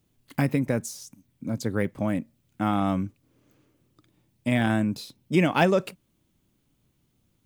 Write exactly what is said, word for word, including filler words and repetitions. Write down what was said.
I think that's that's a great point. Um, and, you know, I look